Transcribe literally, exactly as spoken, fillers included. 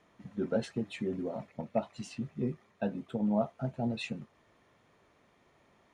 de basket suédois ont participé à des tournois internationaux.